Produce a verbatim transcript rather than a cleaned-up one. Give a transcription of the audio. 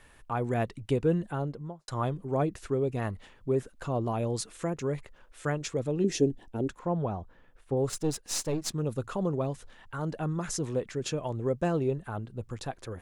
I read Gibbon and Mottime right through again, with Carlyle's Frederick, French Revolution and Cromwell, Forster's Statesmen of the Commonwealth, and a massive literature on the rebellion and the Protectorate.